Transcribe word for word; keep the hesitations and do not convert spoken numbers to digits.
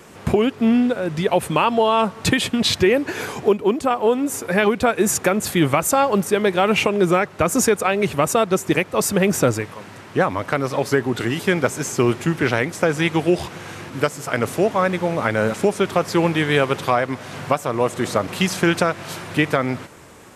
Pulten, die auf Marmortischen stehen. Und unter uns, Herr Rüther, ist ganz viel Wasser. Und Sie haben ja gerade schon gesagt, das ist jetzt eigentlich Wasser, das direkt aus dem Hengstersee kommt. Ja, man kann das auch sehr gut riechen. Das ist so typischer Hengsterseegeruch. Das ist eine Vorreinigung, eine Vorfiltration, die wir hier betreiben. Wasser läuft durch Sand-Kiesfilter, geht dann